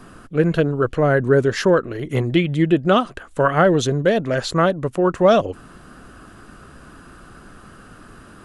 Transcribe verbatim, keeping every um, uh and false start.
Linton replied rather shortly, "Indeed you did not, for I was in bed last night before twelve."